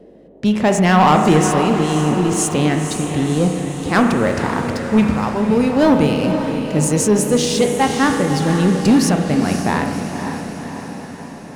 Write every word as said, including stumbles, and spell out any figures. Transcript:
Because now, obviously, we, we stand to be counterattacked. We probably will be, because this is the shit that happens when you do something like that.